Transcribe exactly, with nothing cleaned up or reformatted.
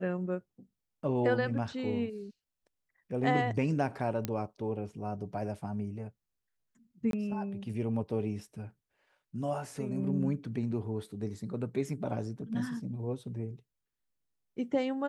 Caramba. Eu Oh, me lembro marcou. de. Eu lembro É, bem da cara do ator lá do Pai da Família, sabe? Que sim, vira o motorista. Nossa, eu lembro sim. muito bem do rosto dele, assim. Quando eu penso em Parasita, eu penso assim no rosto dele. E tem uma